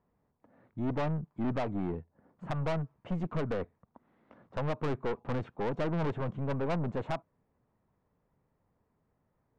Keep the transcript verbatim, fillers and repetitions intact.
이 번 일 박 이 일, 삼 번 피지컬백. 정답 보내시고 짧은 거 오십 원, 긴 건 백 원, 문자 샵